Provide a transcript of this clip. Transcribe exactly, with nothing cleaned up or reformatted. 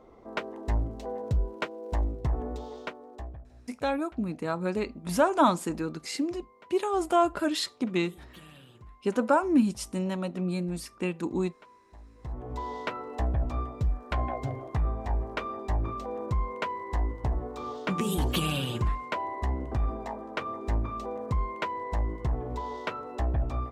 Müzikler yok muydu ya? Böyle güzel dans ediyorduk. Şimdi biraz daha karışık gibi. Ya da ben mi hiç dinlemedim yeni müzikleri de uy Beat Game.